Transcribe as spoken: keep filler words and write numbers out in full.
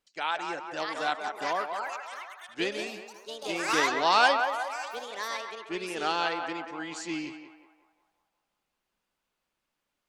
Scotty and Devils After Dark. Vinny, Game Day Live. Vinny and I, Vinny Parisi.